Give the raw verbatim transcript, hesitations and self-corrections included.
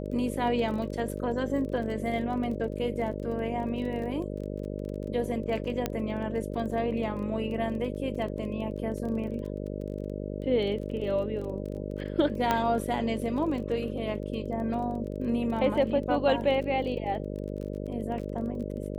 ni sabía muchas cosas. Entonces en el momento que ya tuve a mi bebé, yo sentía que ya tenía una responsabilidad muy grande y que ya tenía que asumirla. Sí, es que obvio. Ya, o sea, en ese momento dije, aquí ya no, ni mamá Ese ni fue papá. Tu golpe de realidad. Exactamente, sí.